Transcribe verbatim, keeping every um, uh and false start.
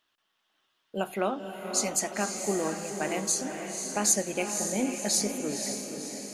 La flor, sense cap color ni aparença, passa directament a ser fruita.